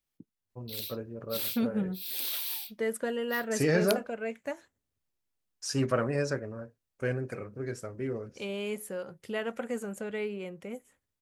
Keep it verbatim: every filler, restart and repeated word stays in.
Me pareció raro otra vez. Entonces, ¿cuál es la ¿Sí es respuesta esa? correcta? Sí, para mí es esa que no pueden enterrar porque están vivos. Eso, claro, porque son sobrevivientes.